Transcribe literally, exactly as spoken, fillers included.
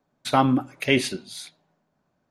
some cases.